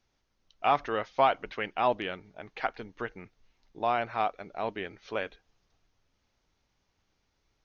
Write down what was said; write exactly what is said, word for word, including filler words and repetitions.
After a fight between Albion and Captain Britain, Lionheart and Albion fled.